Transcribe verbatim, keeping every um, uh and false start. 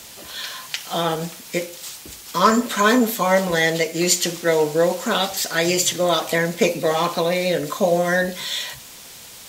Um, it, on prime farmland that used to grow row crops, I used to go out there and pick broccoli and corn.